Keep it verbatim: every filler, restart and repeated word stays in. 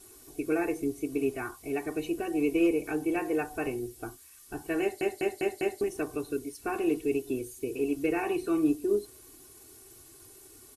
particolare sensibilità e la capacità di vedere al di là dell'apparenza. Attraverso esse saprò soddisfare le tue richieste e liberare i sogni chiusi